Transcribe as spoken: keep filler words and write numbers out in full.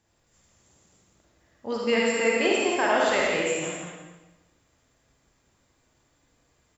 узбекская песня хорошая песня